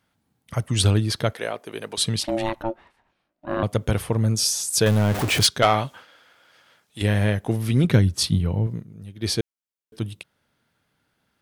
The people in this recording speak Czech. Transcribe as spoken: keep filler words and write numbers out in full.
ať už z hlediska kreativy, nebo si myslím, že jako a ta performance scéna jako česká je jako vynikající. Jo? Někdy se to díky